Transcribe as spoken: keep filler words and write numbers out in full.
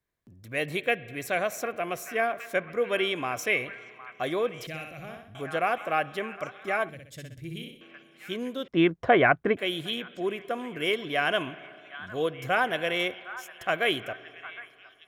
द्व्यधिकद्विसहस्रतमस्य February मासे अयोध्यातः गुजरात् राज्यं प्रत्यागच्छद्भिः हिन्दुतीर्थयात्रिकैः पूरितं रेल्यानं गोध्रानगरे स्थगयितम्।